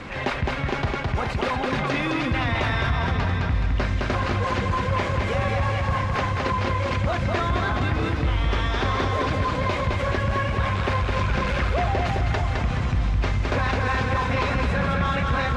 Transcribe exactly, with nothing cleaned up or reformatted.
What you gonna do now? Yeah. What you gonna do now?